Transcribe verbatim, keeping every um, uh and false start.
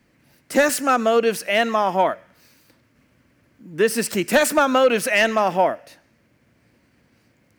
Test my motives and my heart. This is key. Test my motives and my heart.